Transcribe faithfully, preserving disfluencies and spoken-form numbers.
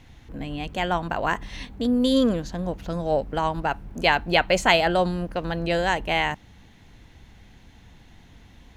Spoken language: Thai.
อะไรเงี้ยแกลองแบบว่านิ่งๆสงบสงบลองแบบอย่าอย่าไปใส่อารมณ์กับมันเยอะอะแก